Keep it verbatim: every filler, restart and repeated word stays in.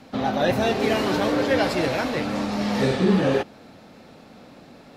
La cabeza del tiranosaurio era así de grande.